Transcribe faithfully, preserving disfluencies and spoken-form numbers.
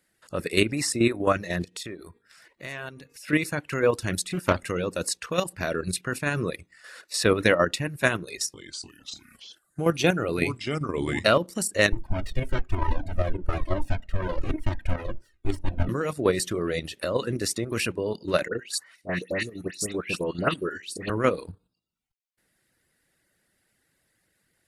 of A B C one and two, and three factorial times two factorial, that's twelve patterns per family. So there are ten families. Please, please, please. More generally, More generally, L plus n quantity factorial divided by L factorial n factorial is the number of ways to arrange L indistinguishable letters and n indistinguishable numbers in a row.